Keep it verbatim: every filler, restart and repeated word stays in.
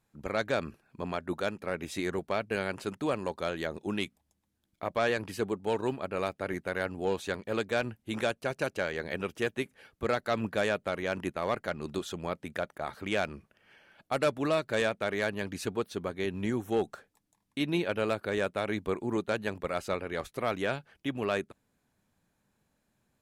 beragam, memadukan tradisi Eropa dengan sentuhan lokal yang unik. Apa yang disebut ballroom adalah tari-tarian waltz yang elegan hingga cha-cha-cha yang energetik, beragam gaya tarian ditawarkan untuk semua tingkat keahlian. Ada pula gaya tarian yang disebut sebagai New Vogue. Ini adalah gaya tari berurutan yang berasal dari Australia, dimulai